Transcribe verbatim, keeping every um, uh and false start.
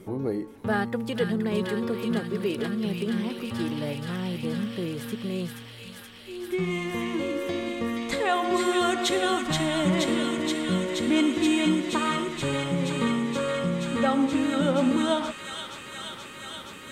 quý vị. Và trong chương trình hôm nay chúng tôi kính mời quý vị lắng nghe tiếng hát của chị Lệ Mai đến từ Sydney. Theo mưa treo trề bên hiên tái đông đưa mưa